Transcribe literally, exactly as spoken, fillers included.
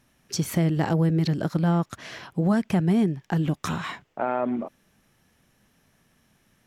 امتثال لأوامر الإغلاق وكمان اللقاح.